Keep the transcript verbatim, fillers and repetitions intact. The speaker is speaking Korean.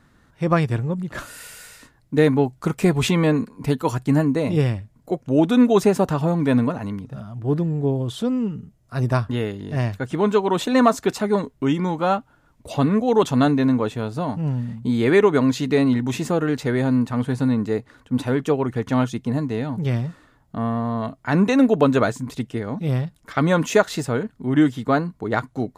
해방이 되는 겁니까? 네, 뭐 그렇게 보시면 될 것 같긴 한데 예. 꼭 모든 곳에서 다 허용되는 건 아닙니다. 아, 모든 곳은 아니다. 예, 예. 예. 그러니까 기본적으로 실내 마스크 착용 의무가 권고로 전환되는 것이어서 음. 이 예외로 명시된 일부 시설을 제외한 장소에서는 이제 좀 자율적으로 결정할 수 있긴 한데요. 예. 어, 안 되는 곳 먼저 말씀드릴게요. 예. 감염 취약 시설, 의료기관, 뭐 약국,